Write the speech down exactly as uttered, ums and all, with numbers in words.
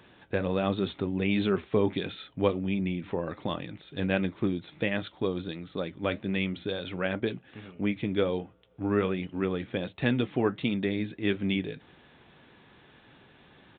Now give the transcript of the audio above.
that allows us to laser focus what we need for our clients. And that includes fast closings, like like the name says, rapid. Mm-hmm. We can go really, really fast, ten to fourteen days if needed.